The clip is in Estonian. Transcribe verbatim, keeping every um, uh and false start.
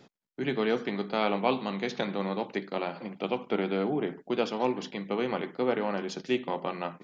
Ülikooli õpingute ajal on Waldman keskendunud optikale ning ta doktoritöö uurib, kuidas on valguskimpe võimalik kõverjooneliselt liikuma panna